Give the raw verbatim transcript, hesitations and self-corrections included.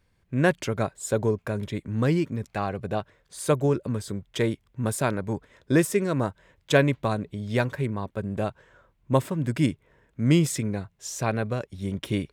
ꯅꯠꯇ꯭ꯔꯒ ꯁꯒꯣꯜ ꯀꯥꯡꯖꯩ ꯃꯌꯦꯛꯅ ꯇꯥꯔꯕꯗ ꯁꯒꯣꯜ ꯑꯃꯁꯨꯡ ꯆꯩ ꯃꯁꯥꯟꯅꯕꯨ ꯂꯤꯁꯤꯡ ꯑꯃ ꯆꯅꯤꯄꯥꯟ ꯌꯥꯡꯈꯩ ꯃꯥꯄꯟꯗ ꯃꯐꯝꯗꯨꯒꯤ ꯃꯤꯁꯤꯡꯅ ꯁꯥꯟꯅꯕ ꯌꯦꯡꯈꯤ꯫